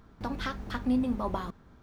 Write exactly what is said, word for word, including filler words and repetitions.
ต้องพักพักนิดนึงเบาๆ